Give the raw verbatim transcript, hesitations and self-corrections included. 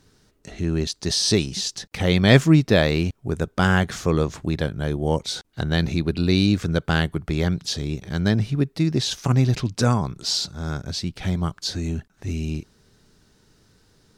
who is deceased, came every day with a bag full of we don't know what, and then he would leave and the bag would be empty, and then he would do this funny little dance uh, as he came up to the